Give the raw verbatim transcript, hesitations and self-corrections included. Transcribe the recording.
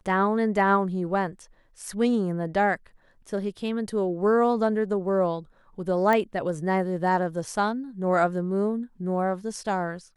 Down and down he went, swinging in the dark, till he came into a world under the world, with a light that was neither that of the sun, nor of the moon, nor of the stars.